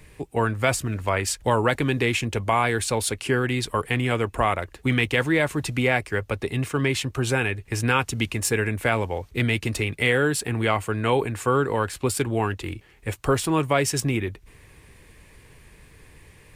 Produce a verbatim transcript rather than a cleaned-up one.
or investment advice or a recommendation to buy or sell securities or any other product. We make every effort to be accurate, but the information presented is not to be considered infallible. It may contain errors, and we offer no inferred or explicit warranty. If personal advice is needed,